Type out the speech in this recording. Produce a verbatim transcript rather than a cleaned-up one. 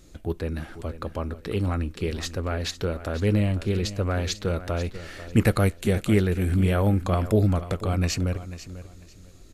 kuten vaikkapa nyt englanninkielistä väestöä tai venäjänkielistä väestöä tai mitä kaikkia kieliryhmiä onkaan, puhumattakaan esimerkiksi